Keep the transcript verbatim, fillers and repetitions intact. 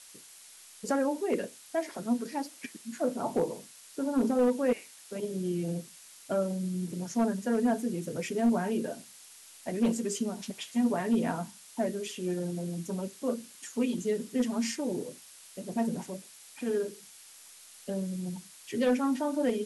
交流优惠的，但是好像不太是社团活动，所以说那种交流优惠，所以嗯，怎么说呢？交流一下自己怎么时间管理的，哎，有点记不清了，什么时间管理啊，还有就是怎么做处理一些日常事务，哎，我该怎么说？是嗯，直接商商科的一